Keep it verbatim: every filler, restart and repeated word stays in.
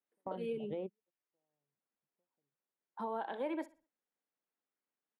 طبعا هو غالي بس بس هو حلو. هو غالي بس